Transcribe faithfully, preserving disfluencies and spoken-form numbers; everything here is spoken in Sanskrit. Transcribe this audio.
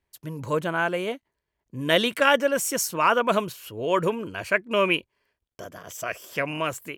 अस्मिन् भोजनालये नलिकाजलस्य स्वादमहं सोढुं न शक्नोमि, तदसह्यम् अस्ति।